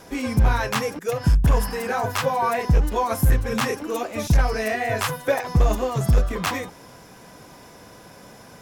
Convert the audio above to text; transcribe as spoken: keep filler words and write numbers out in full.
P, my nigga, posted out far at the bar sipping liquor, and shout her ass fat, but hers looking big.